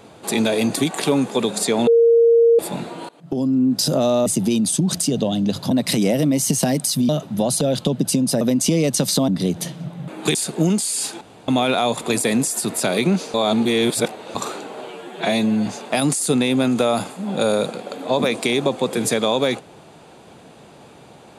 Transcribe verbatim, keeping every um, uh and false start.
In der Entwicklung, Produktion davon. Und äh, wen sucht ihr da eigentlich? Kann eine Karrieremesse sein, was ihr euch da, beziehungsweise wenn ihr jetzt auf so einem Gerät? Uns einmal auch Präsenz zu zeigen, haben wir auch ein ernstzunehmender äh, Arbeitgeber, potenzieller Arbeitgeber,